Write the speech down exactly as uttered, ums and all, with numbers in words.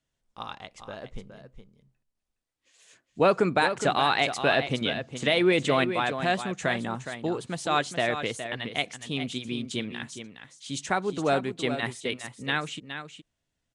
Our expert, our opinion. expert opinion. Welcome back Welcome to back Our to Expert, our opinion. expert Opinion. Today we are joined, we are by, joined a by a personal trainer, trainer sports massage sports therapist, therapist, and an ex-Team G B gymnast. gymnast. She's travelled the world with gymnastics. Now she now she.